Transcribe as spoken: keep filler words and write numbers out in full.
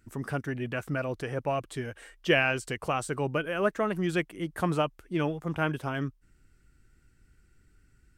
from country to death metal to hip hop to jazz to classical, but electronic music, it comes up, you know, from time to time.